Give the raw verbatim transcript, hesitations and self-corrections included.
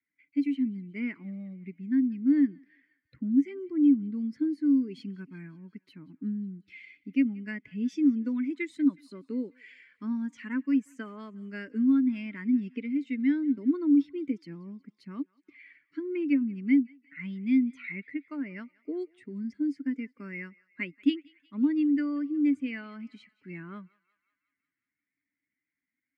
해 주셨는데 어 우리 미나 님은 동생분이 운동선수이신가 봐요. 그쵸? 음. 이게 뭔가 대신 운동을 해줄 수는 없어도 어 "잘하고 있어. 뭔가 응원해."라는 얘기를 해 주면 너무너무 힘이 되죠. 그쵸? 황미경 님은 "아이는 잘 클 거예요. 꼭 좋은 선수가 될 거예요. 화이팅! 어머님도 힘내세요." 해 주셨고요.